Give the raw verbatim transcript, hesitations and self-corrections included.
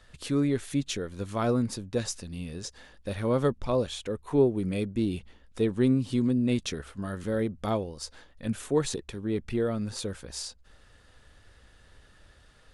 The peculiar feature of the violence of destiny is that however polished or cool we may be, they wring human nature from our very bowels and force it to reappear on the surface.